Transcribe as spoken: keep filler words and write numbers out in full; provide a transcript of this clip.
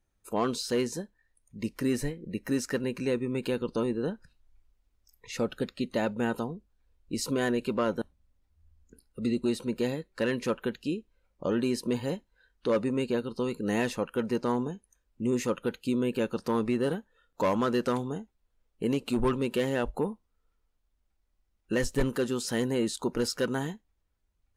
Font size decrease है। Decrease करने के लिए अभी मैं क्या करता हूँ, इधर शॉर्टकट की टैब में आता हूँ। इसमें आने के बाद अभी देखो इसमें क्या है, करंट शॉर्टकट की ऑलरेडी इसमें है। तो अभी मैं क्या करता हूँ, एक नया शॉर्टकट देता हूँ मैं, न्यू शॉर्टकट की मैं क्या करता हूँ, अभी इधर कॉमा देता हूँ मैं। यानी कीबोर्ड में क्या है, आपको लेस देन का जो साइन है इसको प्रेस करना है।